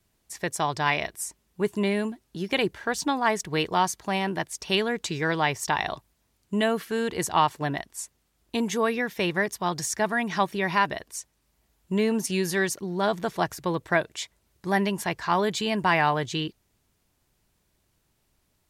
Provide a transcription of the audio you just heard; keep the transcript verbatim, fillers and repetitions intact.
fits all diets. With Noom, you get a personalized weight loss plan that's tailored to your lifestyle. No food is off limits. Enjoy your favorites while discovering healthier habits. Noom's users love the flexible approach, blending psychology and biology.